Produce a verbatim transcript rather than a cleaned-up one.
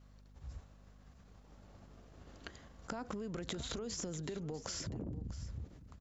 как выбрать устройство sberbox